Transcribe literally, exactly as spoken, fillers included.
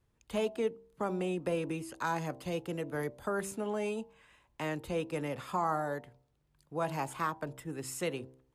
Take it from me, babies. I have taken it very personally and taken it hard, what has happened to the city.